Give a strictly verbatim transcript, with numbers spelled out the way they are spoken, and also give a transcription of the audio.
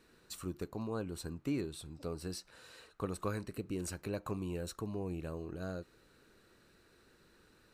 disfrute como de los sentidos. Entonces conozco gente que piensa que la comida es como ir a una